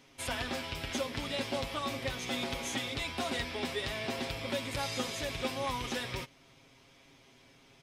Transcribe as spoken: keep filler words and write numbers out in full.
Co bude potom, každý tuší, nikto nepovie. To veď za to všetko môže.